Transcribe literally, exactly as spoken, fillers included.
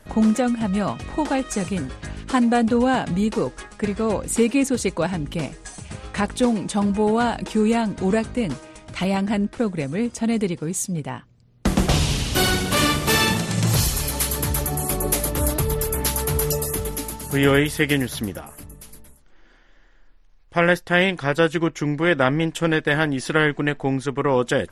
공정하며 포괄적인 한반도와 미국 그리고 세계 소식과 함께 각종 정보와 교양, 오락 등 다양한 프로그램을 전해드리고 있습니다. 브이오에이 세계뉴스입니다. 팔레스타인 가자지구 중부의 난민촌에 대한 이스라엘군의 공습으로 어제